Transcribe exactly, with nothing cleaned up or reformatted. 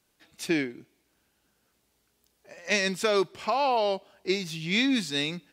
too. And so Paul is using